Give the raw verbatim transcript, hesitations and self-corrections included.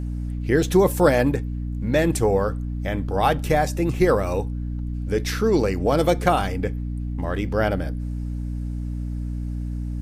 Here's to a friend, mentor, and broadcasting hero, the truly one-of-a-kind Marty Brennaman.